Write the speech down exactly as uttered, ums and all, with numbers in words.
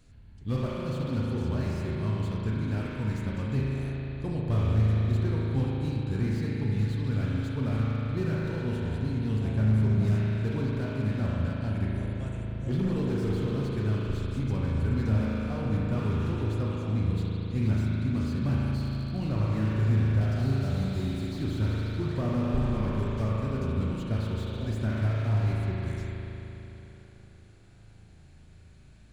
La verdad es una forma en que vamos a terminar con esta pandemia. Como padre, espero con interés el comienzo del año escolar ver a todos los niños de California de vuelta en el aula, agregó. El número de personas que dan positivo a la enfermedad ha aumentado en todo Estados Unidos en las últimas semanas, con la variante Delta altamente infecciosa, culpada por la mayor parte de los nuevos casos, destaca A F P.